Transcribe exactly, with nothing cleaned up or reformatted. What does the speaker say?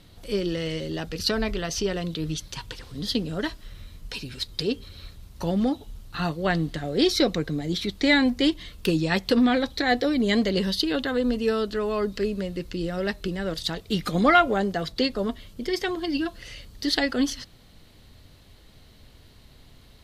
el, la persona que le hacía la entrevista, pero bueno, señora, pero ¿y usted cómo ha aguantado eso? Porque me ha dicho usted antes que ya estos malos tratos venían de lejos. Sí, otra vez me dio otro golpe y me despidió la espina dorsal. ¿Y cómo lo aguanta usted? ¿Cómo? Entonces esta mujer dijo, tú sabes, con eso